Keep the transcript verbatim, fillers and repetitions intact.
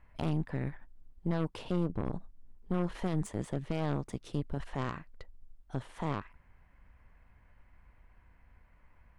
anchor, no cable, no fences avail to keep a fact, a fact.